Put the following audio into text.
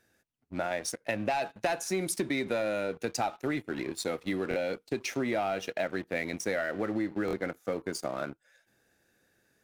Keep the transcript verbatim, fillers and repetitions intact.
Nice. And that that seems to be the the top three for you. So if you were to to triage everything and say, all right, what are we really going to focus on?